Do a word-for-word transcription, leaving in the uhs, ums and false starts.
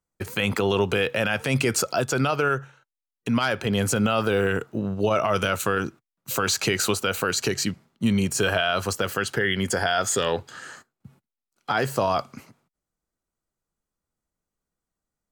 think a little bit. And I think it's it's another, in my opinion, it's another, what are their first, first kicks? What's that first kicks you, you need to have? What's that first pair you need to have? So I thought